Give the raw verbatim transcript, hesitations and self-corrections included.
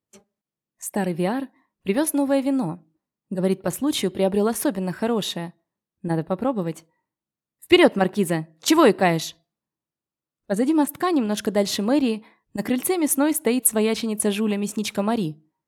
Старый Виар привез новое вино. Говорит, по случаю приобрел особенно хорошее. Надо попробовать. «Вперед, маркиза! Чего икаешь?» Позади мостка, немножко дальше мэрии, на крыльце мясной стоит свояченица Жуля-мясничка Мари.